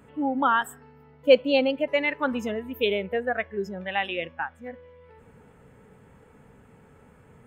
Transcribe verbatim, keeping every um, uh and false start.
Q más, que tienen que tener condiciones diferentes de reclusión de la libertad, ¿cierto?